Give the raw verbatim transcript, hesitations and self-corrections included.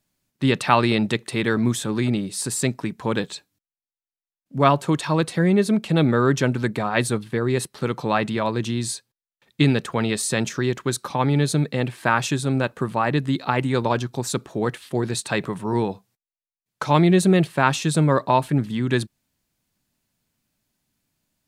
The Italian dictator Mussolini succinctly put it. While totalitarianism can emerge under the guise of various political ideologies, in the twentieth century it was communism and fascism that provided the ideological support for this type of rule. Communism and fascism are often viewed as